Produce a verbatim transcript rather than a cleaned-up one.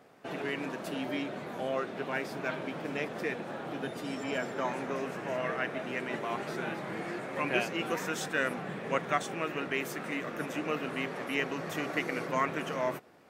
Integrated in the T V, or devices that will be connected to the T V as dongles or I P D M A boxes. From okay. this ecosystem, what customers will basically, or consumers will be, be able to take an advantage of